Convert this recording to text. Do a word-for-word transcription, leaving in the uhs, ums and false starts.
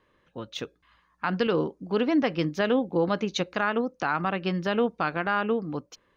వచ్చు. అందులో గురువింద గింజలు, గోమతి చక్రాలు, తామర గింజలు, పగడాలు, ముత్య